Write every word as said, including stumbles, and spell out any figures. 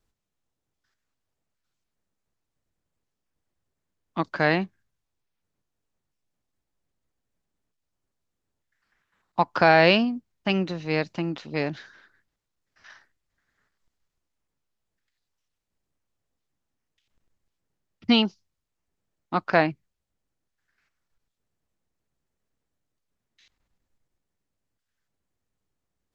Ok, ok. Tenho de ver, tenho de ver. Sim, ok.